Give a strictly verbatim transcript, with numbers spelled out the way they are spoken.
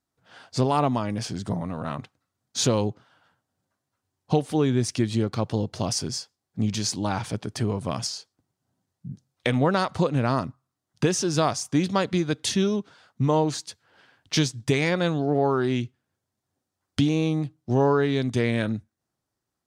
There's a lot of minuses going around. So hopefully this gives you a couple of pluses and you just laugh at the two of us. And we're not putting it on. This is us. These might be the two most just Dan and Rory being Rory and Dan